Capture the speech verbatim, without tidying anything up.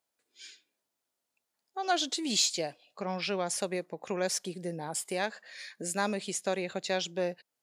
Ona rzeczywiście krążyła sobie po królewskich dynastiach. Znamy historię chociażby